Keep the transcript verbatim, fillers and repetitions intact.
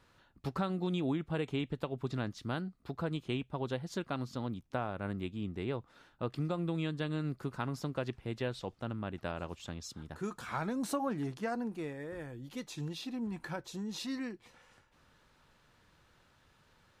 북한군이 오일팔에 개입했다고 보지는 않지만 북한이 개입하고자 했을 가능성은 있다라는 얘기인데요. 어, 김광동 위원장은 그 가능성까지 배제할 수 없다는 말이다라고 주장했습니다. 그 가능성을 얘기하는 게 이게 진실입니까? 진실